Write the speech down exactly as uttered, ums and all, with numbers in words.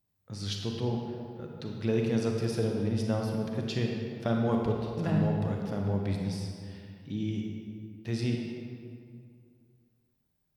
Защото, ето, гледайки назад тия седем години, си давам сметка, че това е моят път, това да. е моят проект, това е моят бизнес. И тези